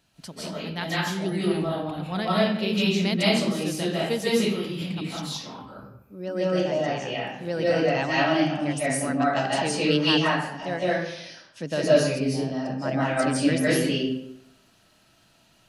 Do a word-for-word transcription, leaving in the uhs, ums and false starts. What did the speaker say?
And that's, and that's really, really what I want. I want to engage you mentally so that physically you can become stronger. Really, really good idea. idea. Really, really good idea. I want to hear some more about that too. We, we have, have there, for those, those who are using the Monty Roberts University